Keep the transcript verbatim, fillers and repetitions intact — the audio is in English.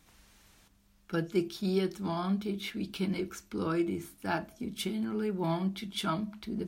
But the key advantage we can exploit is that you generally want to jump to the